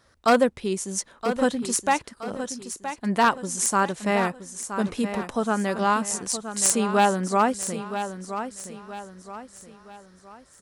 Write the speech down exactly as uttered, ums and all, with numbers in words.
Other pieces were put into spectacles, and that was a sad affair when people put on their glasses to see well and rightly.